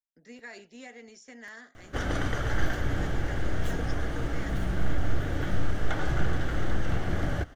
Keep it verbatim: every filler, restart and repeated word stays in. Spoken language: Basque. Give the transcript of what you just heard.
Riga hiriaren izena